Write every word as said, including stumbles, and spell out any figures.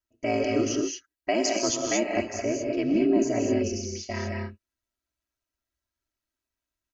Τέλους, πες πως πέταξε και μη με ζαλίζεις πια.